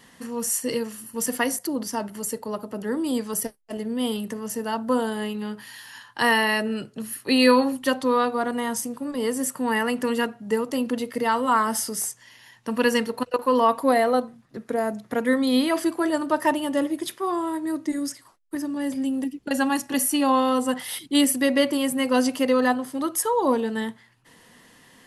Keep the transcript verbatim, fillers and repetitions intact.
Você, você faz tudo, sabe? Você coloca pra dormir, você alimenta, você dá banho. É, e eu já tô agora, né, há cinco meses com ela, então já deu tempo de criar laços. Então, por exemplo, quando eu coloco ela pra, pra dormir, eu fico olhando pra carinha dela e fico tipo, ai meu Deus, que coisa mais linda, que coisa mais preciosa. E esse bebê tem esse negócio de querer olhar no fundo do seu olho, né?